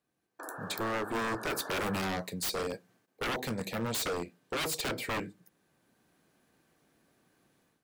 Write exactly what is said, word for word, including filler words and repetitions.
Interior view, that's better now, I can see it. But what can the camera see? Well, let's tab through